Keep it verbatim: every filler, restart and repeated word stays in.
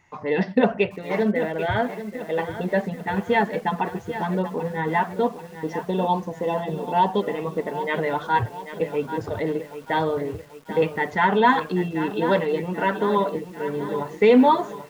pero los que estuvieron de verdad en las distintas instancias están participando por una laptop. El sorteo lo vamos a hacer ahora en un rato, tenemos que terminar de bajar este, incluso el listado de, de esta charla y, y bueno, y en un rato este, lo hacemos.